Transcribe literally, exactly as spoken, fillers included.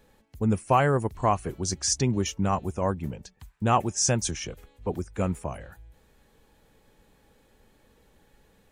when the fire of a prophet was extinguished not with argument, not with censorship, but with gunfire.